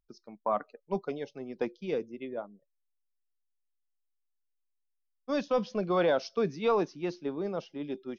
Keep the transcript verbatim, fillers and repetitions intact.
в Исском парке. Ну, конечно, не такие, а деревянные. Ну и, собственно говоря, что делать, если вы нашли летучий